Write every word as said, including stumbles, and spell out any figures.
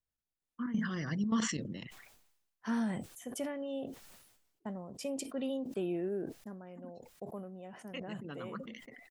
はいはい、ありますよね。はい。そちらに、あの、チンチクリーンっていう名前のお好み屋さんがあっ変な名前。て、